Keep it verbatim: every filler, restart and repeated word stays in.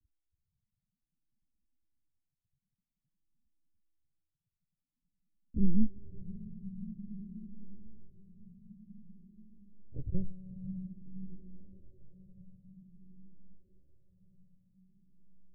Mhm. Okay.